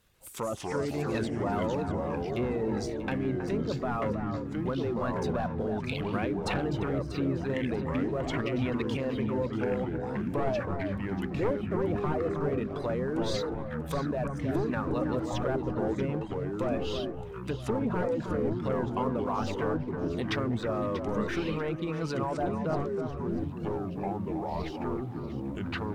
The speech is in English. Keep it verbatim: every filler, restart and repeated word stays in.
frustrating as well is, I mean, think about when they went to that bowl game, right? ten and three season, they beat West Virginia in the Camping World Bowl, but their three highest rated players from that season, now let, let's scrap the bowl game, but the three highest rated players on the roster in terms of recruiting rankings and all that stuff, on the roster in terms